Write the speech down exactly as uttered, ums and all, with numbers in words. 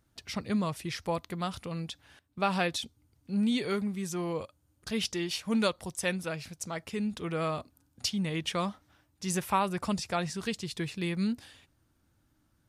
schon immer viel Sport gemacht und war halt nie irgendwie so richtig hundert Prozent, sag ich jetzt mal, Kind oder Teenager. Diese Phase konnte ich gar nicht so richtig durchleben.